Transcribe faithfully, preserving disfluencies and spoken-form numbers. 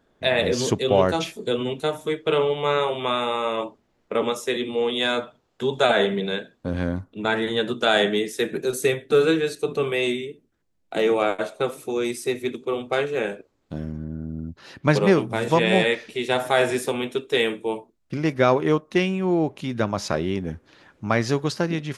É, eu, esse nu- eu nunca, suporte. fu- eu nunca fui para uma, uma, para uma cerimônia do Daime, né? Aham. Na linha do Daime. Sempre, eu sempre, todas as vezes que eu tomei a ayahuasca foi servido por um pajé. Ah, mas, Por meu, algum vamos. pajé que já faz isso há muito tempo. Que legal. Eu tenho que dar uma saída, mas eu gostaria de